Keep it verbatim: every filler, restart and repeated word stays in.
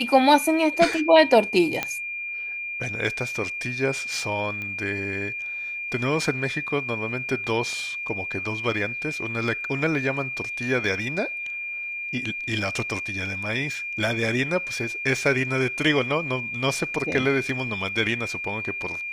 ¿Y cómo hacen este tipo de tortillas? Bueno, estas tortillas son de... Tenemos en México normalmente dos, como que dos variantes. Una le, una le llaman tortilla de harina y, y la otra tortilla de maíz. La de harina, pues es, es harina de trigo, ¿no? No, no sé por qué le Sí. decimos nomás de harina, supongo que por